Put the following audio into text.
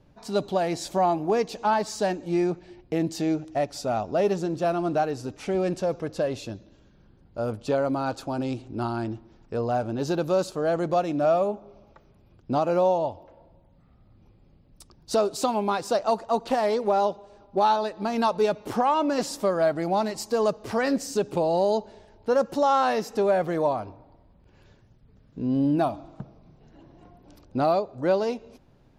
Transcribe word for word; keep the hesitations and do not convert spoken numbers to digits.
to the place from which I sent you into exile. Ladies and gentlemen, that is the true interpretation of Jeremiah twenty-nine eleven. Is it a verse for everybody? No, not at all. So someone might say, okay, well, while it may not be a promise for everyone, it's still a principle that applies to everyone. No. No, really?